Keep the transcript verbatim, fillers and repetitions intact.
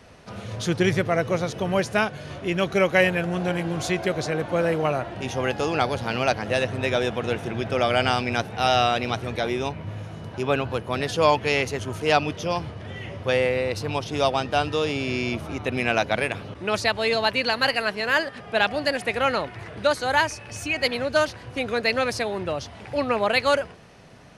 se utilice para cosas como esta y no creo que haya en el mundo ningún sitio que se le pueda igualar. Y sobre todo una cosa, ¿no? La cantidad de gente que ha habido por todo el circuito, la gran animación que ha habido y bueno, pues con eso, aunque se sufría mucho, pues hemos ido aguantando y, y termina la carrera. No se ha podido batir la marca nacional, pero apunten este crono, dos horas, siete minutos, cincuenta y nueve segundos, un nuevo récord